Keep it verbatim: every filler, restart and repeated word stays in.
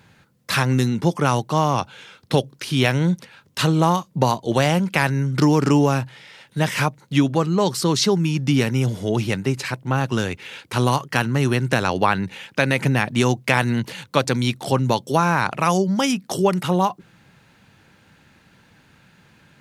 ทางหนึ่งพวกเราก็ถกเถียงทะเลาะเบาะแว้งกันรัวๆนะครับอยู่บนโลกโซเชียลมีเดียนี่โหเห็นได้ชัดมากเลยทะเลาะกันไม่เว้นแต่ละวันแต่ในขณะเดียวกันก็จะมีคนบอกว่าเราไม่ควรทะเลาะ